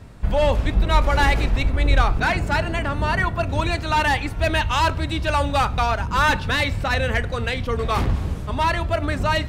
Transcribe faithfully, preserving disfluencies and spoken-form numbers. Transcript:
वो इतना बड़ा है कि दिख भी नहीं रहा। गाइस साइरन हेड हमारे ऊपर गोलियां चला रहा है, इस पे मैं आरपीजी चलाऊंगा और आज मैं इस साइरन हेड को नहीं छोड़ूंगा। हमारे ऊपर मिसाइल